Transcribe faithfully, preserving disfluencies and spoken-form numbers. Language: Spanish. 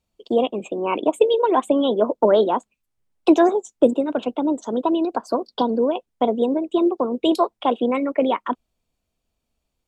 quiere enseñar y así mismo lo hacen ellos o ellas. Entonces te entiendo perfectamente. O sea, a mí también me pasó que anduve perdiendo el tiempo con un tipo que al final no quería